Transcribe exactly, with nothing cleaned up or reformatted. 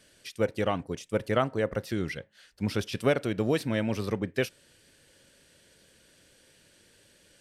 четвертій ранку. О четвертій ранку я працюю вже. Тому що з четвертої до восьмої я можу зробити те, що